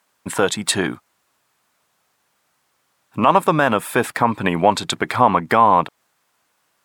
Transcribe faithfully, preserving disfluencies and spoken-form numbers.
thirty-two. None of the men of Fifth Company wanted to become a guard.